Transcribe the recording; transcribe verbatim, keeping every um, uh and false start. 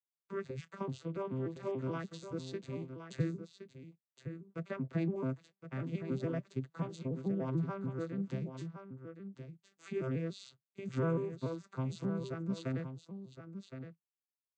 British consul Donald Hogg likes the city too. The campaign worked, and he was elected consul for one hundred eight. Furious, he drove both consuls and the Senate.